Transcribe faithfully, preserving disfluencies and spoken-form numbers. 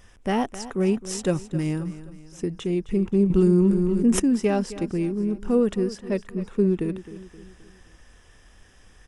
"That's great stuff, ma'am," said J. Pinkney Bloom enthusiastically when the poetess had concluded.